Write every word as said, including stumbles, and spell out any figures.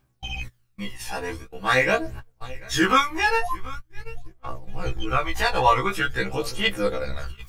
にされる。お前がね、自分がね、あ、お前恨みちゃんの悪口言ってんのこっち聞いてたからやな。